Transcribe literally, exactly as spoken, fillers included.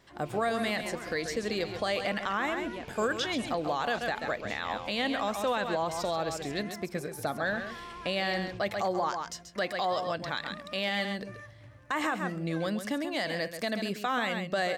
of romance, of creativity, of play, and I'm purging a lot of that right now. And also I've lost a lot of students because it's summer, and like a lot, like all at one time. And I have new ones coming in, and it's going to be fine, but